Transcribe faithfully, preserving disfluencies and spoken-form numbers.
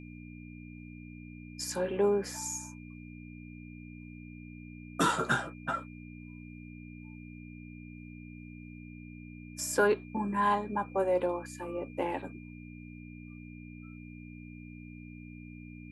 Soy luz. Soy un alma poderosa y eterna.